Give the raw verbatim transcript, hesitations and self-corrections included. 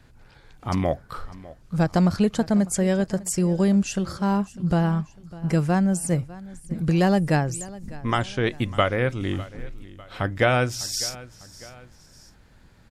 עמוק. ואתה מחליט שאתה מצייר את הציורים שלך בגוון הזה, בגלל הגז. מה שהתברר לי, הגז